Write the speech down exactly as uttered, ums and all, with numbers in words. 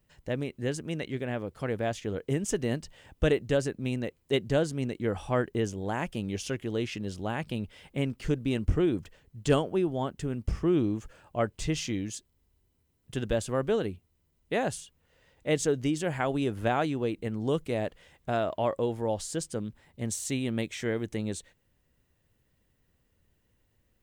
That mean doesn't mean that you're going to have a cardiovascular incident, but it doesn't mean that it does mean that your heart is lacking, your circulation is lacking, and could be improved. Don't we want to improve our tissues to the best of our ability? Yes. And so these are how we evaluate and look at uh, our overall system and see and make sure everything is